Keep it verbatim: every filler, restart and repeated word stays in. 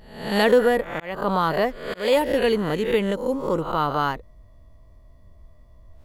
நடுவர் வழக்கமாக விளையாட்டுகளின் மதிப்பெண்ணுக்கும் பொறுப்பாவார்.